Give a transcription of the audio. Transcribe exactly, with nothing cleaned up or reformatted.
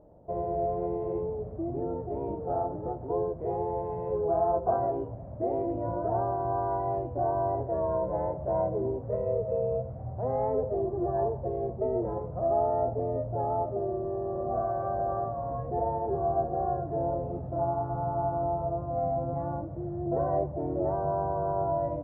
Did you think of the bouquet? Well, buddy, maybe you're right. Got a girl that's driving me crazy, and I think I might stay tonight, 'cause it's all blue eyes and all the girl you try. And I'm too nice tonight.